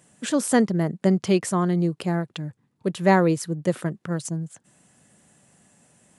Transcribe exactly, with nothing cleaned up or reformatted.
Social sentiment then takes on a new character, which varies with different persons.